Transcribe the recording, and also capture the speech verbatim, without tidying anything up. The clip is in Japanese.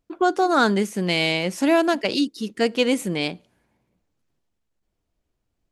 そういうことなんですね。それはなんかいいきっかけですね。